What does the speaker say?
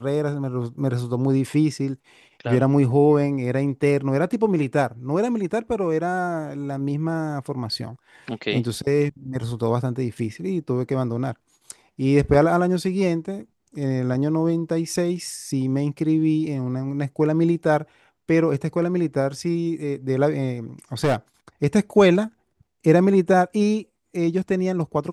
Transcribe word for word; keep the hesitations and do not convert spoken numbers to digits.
carrera me, res- me resultó muy difícil. Yo era Claro. muy joven, era interno, era tipo militar. No era militar, pero era la misma formación. Ok. Entonces me resultó bastante difícil y tuve que abandonar. Y después al, al año siguiente, en el año noventa y seis, sí me inscribí en una, una escuela militar, pero esta escuela militar sí, eh, de la, eh, o sea, esta escuela era militar y ellos tenían los cuatro